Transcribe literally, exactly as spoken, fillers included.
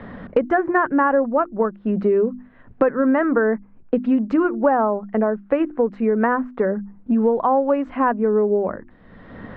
It does not matter what work you do, but remember, if you do it well and are faithful to your master, you will always have your reward.